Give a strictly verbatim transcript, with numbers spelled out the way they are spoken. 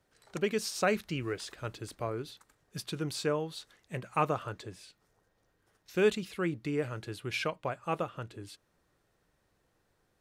The biggest safety risk hunters pose is to themselves and other hunters. thirty-three deer hunters were shot by other hunters